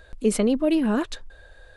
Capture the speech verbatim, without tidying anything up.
Is anybody hurt?